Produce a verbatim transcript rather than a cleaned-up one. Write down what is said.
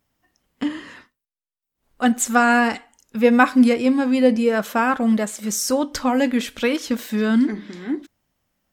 Und zwar, wir machen ja immer wieder die Erfahrung, dass wir so tolle Gespräche führen, mhm.